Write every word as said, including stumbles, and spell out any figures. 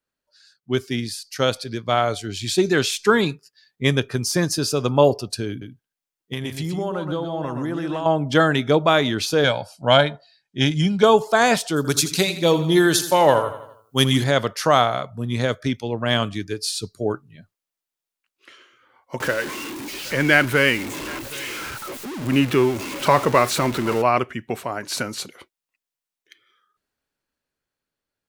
with these trusted advisors. You see, there's strength in the consensus of the multitude. And if you, you want to go on a really long journey, go by yourself, right? You can go faster, but you can't go near as far when you have a tribe, when you have people around you that's supporting you. Okay. In that vein, we need to talk about something that a lot of people find sensitive.